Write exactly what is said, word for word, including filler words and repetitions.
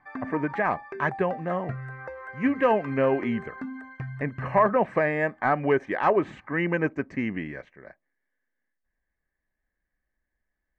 for the job? I don't know. You don't know either. And Cardinal fan, I'm with you. I was screaming at the T V yesterday.